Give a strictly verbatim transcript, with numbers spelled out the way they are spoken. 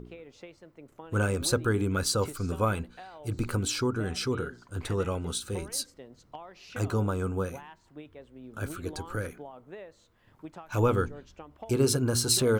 When I am separating myself from the vine, it becomes shorter and shorter until it almost fades. I go my own way. I forget to pray. However, it isn't necessarily